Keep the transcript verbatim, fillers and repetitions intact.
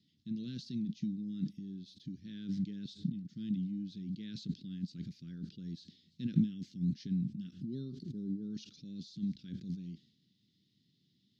And the last thing that you want is to have guests, you know, trying to use a gas appliance like a fireplace and it malfunction, not work, or worse, cause some type of a